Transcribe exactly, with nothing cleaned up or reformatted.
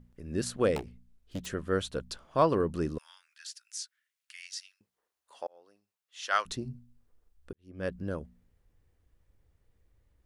In this way, he traversed a tolerably long distance, gazing, calling, shouting, but he met no